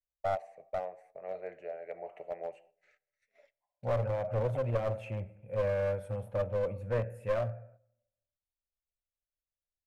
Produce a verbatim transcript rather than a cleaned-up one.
Puff, Puff, una cosa del genere, che è molto famoso. Guarda, a proposito di Alci, eh, sono stato in Svezia